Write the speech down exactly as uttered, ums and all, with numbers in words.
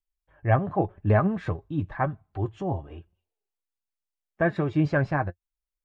然后两手一摊不作为。当手心向下的